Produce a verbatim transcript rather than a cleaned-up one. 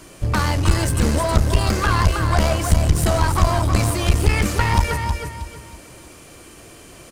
I'm used to walking my ways, so I always seek his face.